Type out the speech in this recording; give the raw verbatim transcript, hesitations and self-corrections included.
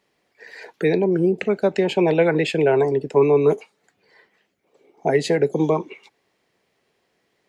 അപ്പോൾ ഇതിൻ്റെ മീറ്ററൊക്കെ അത്യാവശ്യം നല്ല കണ്ടീഷനിലാണ്. എനിക്ക് തോന്നുന്നു ഒന്ന് അഴിച്ചെടുക്കുമ്പം